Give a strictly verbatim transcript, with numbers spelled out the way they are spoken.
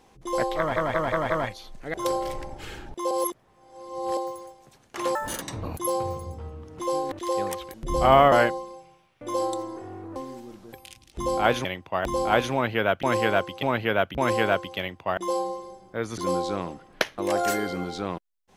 Alright, alright, alright, alright, alright. I got... Alright. I just beginning part. I just want to hear that. Want to hear that. Want to hear that. Want to hear that beginning part. As this in the zone. I like it is in the zone.